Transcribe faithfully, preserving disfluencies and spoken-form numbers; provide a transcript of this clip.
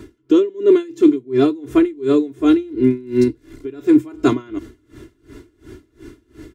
Todo el mundo me ha dicho que cuidado con Fanny, cuidado con Fanny, mmm, pero hacen falta manos.